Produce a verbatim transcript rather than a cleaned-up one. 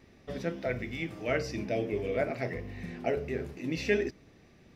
পিছত তাৰ বিক্ৰী হোৱাৰ চিন্তাও কৰিব লগা নাথাকে আৰু ইনিচিয়েল